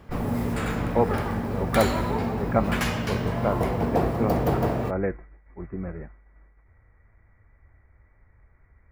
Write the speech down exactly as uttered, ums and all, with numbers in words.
Obra, local, de cámara, orquestal, electrónica, ballet, multimedia.